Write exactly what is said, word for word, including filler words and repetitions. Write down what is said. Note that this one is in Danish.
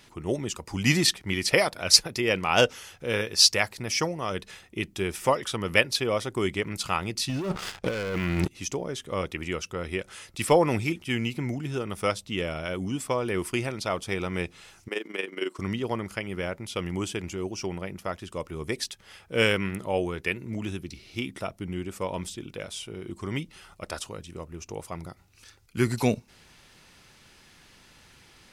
økonomisk og politisk, militært. Altså, det er en meget øh, stærk nation og et, et øh, folk, som er vant til også at gå igennem trange tider øh, historisk, og det vil de også gøre her. De får nogle helt unikke muligheder, når først de er, er ude for at lave frihandelsaftaler med, med, med, med økonomier rundt omkring i verden, som i modsætning til eurozonen rent faktisk oplever vækst. Øh, og den mulighed vil de helt klart benytte for at omstille deres økonomi, og der tror jeg, de vil opleve stor fremgang. Lykke god.